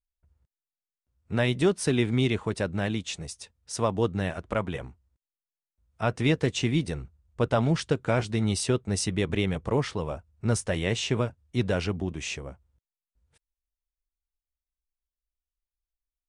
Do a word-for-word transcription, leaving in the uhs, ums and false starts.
Найдется ли в мире хоть одна личность, свободная от проблем? Ответ очевиден, потому что каждый несет на себе бремя прошлого, настоящего и даже будущего.